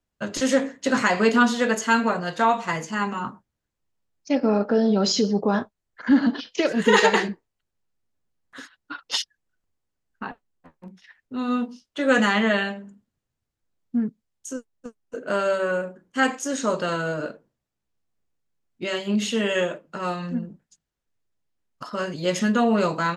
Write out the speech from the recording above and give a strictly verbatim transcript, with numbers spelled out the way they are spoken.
呃，就是这个海龟汤是这个餐馆的招牌菜吗？这个跟游戏无关，这个对关。海，嗯，这个男人嗯，呃，他自首的原因是，嗯嗯，和野生动物有关